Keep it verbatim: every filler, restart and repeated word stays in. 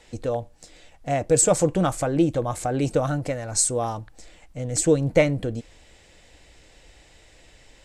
Eh, per sua fortuna ha fallito, ma ha fallito anche nella sua, eh, nel suo intento di